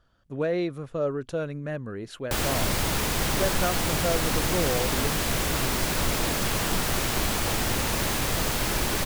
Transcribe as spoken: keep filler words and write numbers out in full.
The wave of her returning memory swept on, swept up to her with a roar the instant